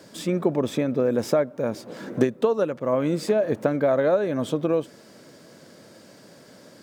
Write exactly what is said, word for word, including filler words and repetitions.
cinco por ciento de las actas de toda la provincia están cargadas y nosotros